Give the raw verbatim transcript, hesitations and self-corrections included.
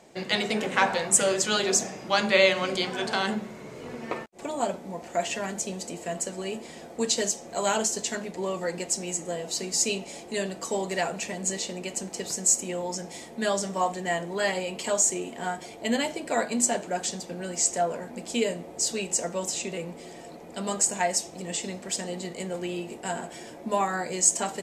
Anything can happen, so it's really just one day and one game at a time. Put a lot of more pressure on teams defensively, which has allowed us to turn people over and get some easy layups. So you've seen, you know, Nicole get out in transition and get some tips and steals, and Mel's involved in that, and Lay and Kelsey. Uh, and then I think our inside production's been really stellar. Nakia and Sweets are both shooting amongst the highest, you know, shooting percentage in, in the league. Uh, Mar is tough.